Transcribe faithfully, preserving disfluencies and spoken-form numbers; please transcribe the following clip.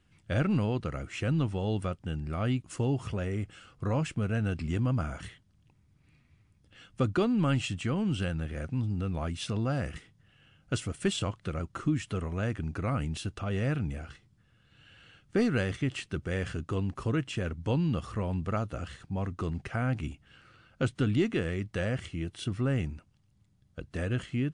Er no der au shen of all wat in laig vol clay rosh mer in het limamach. Va gun manche Jones en redden den leise leg. As va fissok der au koos der leg en grind se taierniach. Ve rechit de bege gun courage er bun na chron bradach mar gun kagi, as de liege e dech hiet se vlein. A derech hiet